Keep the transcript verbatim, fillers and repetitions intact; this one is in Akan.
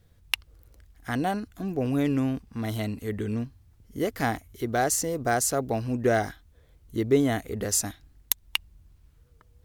Anan mbɔ ho enum ma hɛn eduonu. Yɛka ebaasa ebaasa bɔ ho do a, yɛbenya eduasa.